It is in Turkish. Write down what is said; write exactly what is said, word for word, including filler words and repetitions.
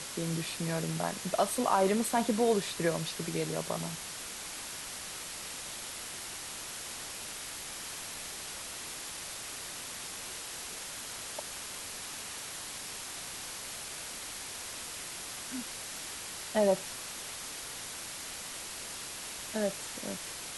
diye düşünüyorum ben. Asıl ayrımı sanki bu oluşturuyormuş gibi geliyor bana. Evet, evet, evet.